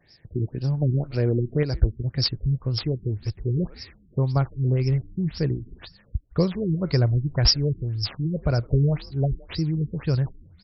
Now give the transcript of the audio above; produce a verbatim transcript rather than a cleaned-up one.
Y de todas maneras reveló que las personas que asisten a conciertos y festivales son más alegres y felices. Considerando que la música ha sido esencial para todas las civilizaciones,